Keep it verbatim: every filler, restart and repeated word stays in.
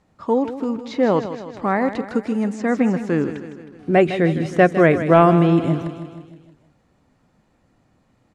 Cold food chilled prior to cooking and serving the food. Make sure you separate raw meat and